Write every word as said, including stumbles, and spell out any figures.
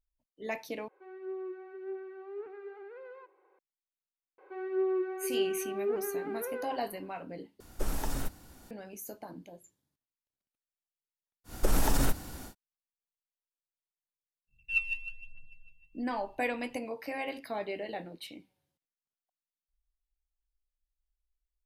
La quiero. Sí, sí, me gustan. Más que todas las de Marvel. No he visto tantas. No, pero me tengo que ver El Caballero de la Noche.